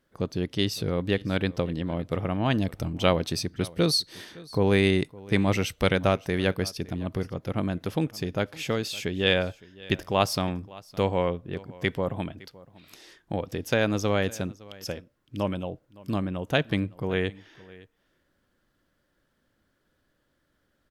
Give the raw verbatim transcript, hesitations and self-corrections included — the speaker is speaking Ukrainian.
От якийсь об'єктно-орієнтовній мові програмування, як там Java чи C++, коли ти можеш передати в якості, там, наприклад, аргументу функції, так, щось, що є під класом того як, типу аргументу. От, і це називається це nominal, nominal typing, коли